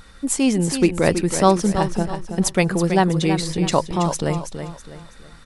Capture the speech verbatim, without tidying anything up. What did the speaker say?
Season the sweetbreads with salt and pepper and sprinkle with lemon juice and chopped parsley.